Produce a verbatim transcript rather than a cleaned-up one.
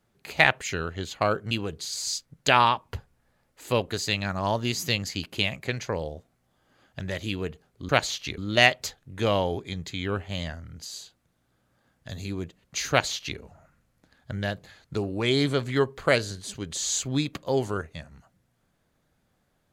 capture his heart. He would stop focusing on all these things he can't control, and that he would trust you, let go into your hands, and he would trust you, and that the wave of your presence would sweep over him.